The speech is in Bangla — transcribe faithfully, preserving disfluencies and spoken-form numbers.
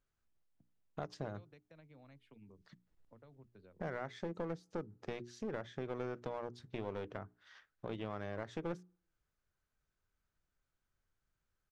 আচ্ছা। ওটাও দেখতে নাকি অনেক সুন্দর। ওটাও ঘুরতে যাবো। হ্যাঁ, রাজশাহী কলেজ তো দেখছি। রাজশাহী কলেজে তোমার হচ্ছে কি বলে এটা, ওই যে মানে রাজশাহী কলেজ